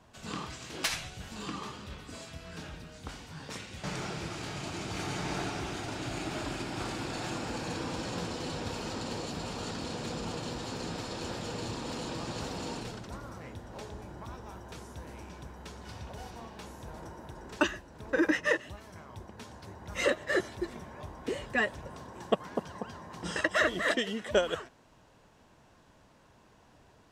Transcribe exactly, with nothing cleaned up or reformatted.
Cut. you, you cut it.